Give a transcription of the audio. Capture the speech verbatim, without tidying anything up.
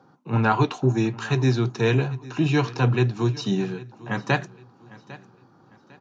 On a retrouvé près des autels plusieurs tablettes votives, intactes.